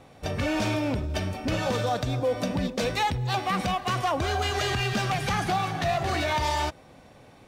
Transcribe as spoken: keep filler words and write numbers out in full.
Nous ont dit beaucoup, oui, peut-être, elle va s'en passer, oui, oui, oui, oui, oui, ça sonne des bouillères.